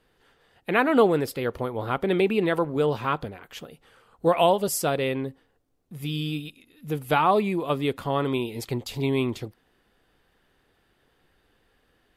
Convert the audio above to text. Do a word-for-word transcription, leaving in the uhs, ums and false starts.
And I don't know when this day or point will happen, and maybe it never will happen, actually, where all of a sudden the the value of the economy is continuing to